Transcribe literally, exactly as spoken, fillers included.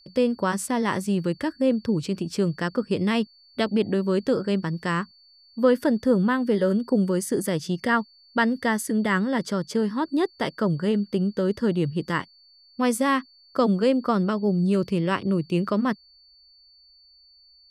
Tên quá xa lạ gì với các game thủ trên thị trường cá cược hiện nay, đặc biệt đối với tựa game bắn cá. Với phần thưởng mang về lớn cùng với sự giải trí cao, bắn cá xứng đáng là trò chơi hot nhất tại cổng game tính tới thời điểm hiện tại. Ngoài ra, cổng game còn bao gồm nhiều thể loại nổi tiếng có mặt